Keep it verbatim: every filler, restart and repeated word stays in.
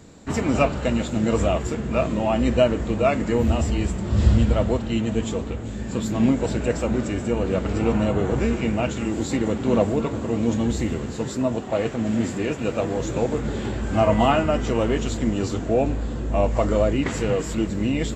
Мы Запад, конечно, мерзавцы, да, но они давят туда, где у нас есть недоработки и недочеты. Собственно, мы после тех событий сделали определенные выводы и начали усиливать ту работу, которую нужно усиливать. Собственно, вот поэтому мы здесь, для того, чтобы нормально, человеческим языком э, поговорить с людьми.